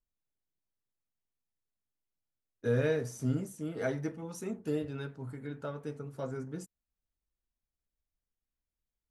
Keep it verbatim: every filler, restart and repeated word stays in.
É, sim, sim. Aí depois você entende, né? Por que que ele estava tentando fazer as besteiras.